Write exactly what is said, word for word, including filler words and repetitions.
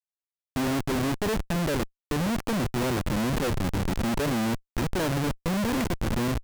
Durante la mujer estándar, que no es conocida la comienza de cincuenta y cinco años, es la respuesta de situaciones